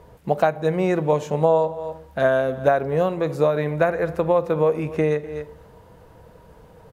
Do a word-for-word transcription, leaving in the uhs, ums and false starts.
مقدمی رو با شما در میان بگذاریم در ارتباط با ای که